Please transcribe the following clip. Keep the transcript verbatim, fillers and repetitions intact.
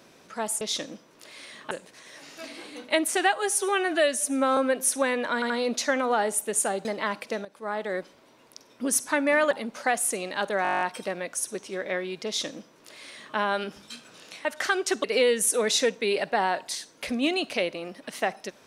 precision. And so that was one of those moments when I internalized this idea, an academic writer was primarily impressing other academics with your erudition. Um, I've come to believe it is or should be about communicating effectively.